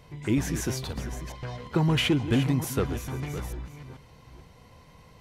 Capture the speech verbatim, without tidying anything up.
A C Systems, Commercial Building Services.